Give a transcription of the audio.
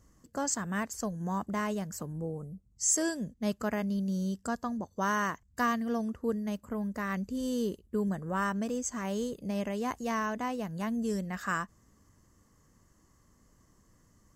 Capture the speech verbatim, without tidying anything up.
ก็สามารถส่งมอบได้อย่างสมบูรณ์ซึ่งในกรณีนี้ก็ต้องบอกว่าการลงทุนในโครงการที่ดูเหมือนว่าไม่ได้ใช้ในระยะยาวได้อย่างยั่งยืนนะคะ